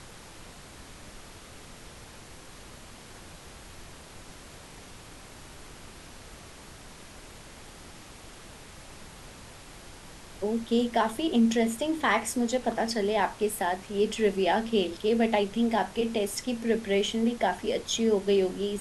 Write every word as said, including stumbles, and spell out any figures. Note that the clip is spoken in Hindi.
ओके, काफ़ी इंटरेस्टिंग फैक्ट्स मुझे पता चले आपके साथ ये ट्रिविया खेल के, बट आई थिंक आपके टेस्ट की प्रिपरेशन भी काफ़ी अच्छी हो गई होगी